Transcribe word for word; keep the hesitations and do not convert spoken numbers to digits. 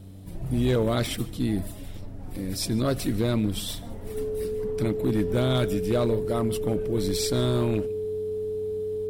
E eu acho que eh, se nós tivermos tranquilidade, dialogarmos com a oposição,